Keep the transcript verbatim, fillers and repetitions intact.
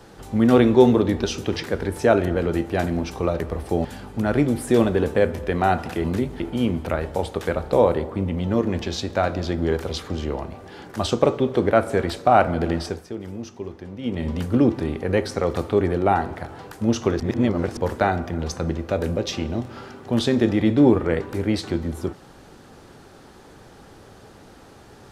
Un minore ingombro di tessuto cicatriziale a livello dei piani muscolari profondi, una riduzione delle perdite ematiche intra e post-operatorie, quindi minor necessità di eseguire trasfusioni, ma soprattutto grazie al risparmio delle inserzioni muscolo-tendinee di glutei ed extrarotatori dell'anca, muscoli importanti nella stabilità del bacino, consente di ridurre il rischio di zoppia.